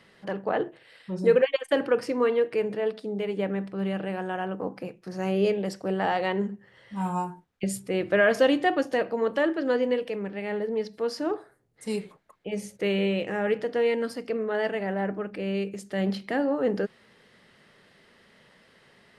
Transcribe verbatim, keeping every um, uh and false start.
tal cual. Pues Yo sí. creo que hasta el próximo año que entre al kinder ya me podría regalar algo que pues ahí en la escuela hagan. Ajá. Este, pero hasta ahorita, pues ta- como tal, pues más bien el que me regala es mi esposo. Sí. Este, ahorita todavía no sé qué me va a regalar porque está en Chicago, entonces